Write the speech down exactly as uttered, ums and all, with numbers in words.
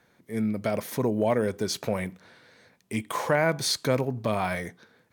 in about a foot of water at this point, a crab scuttled by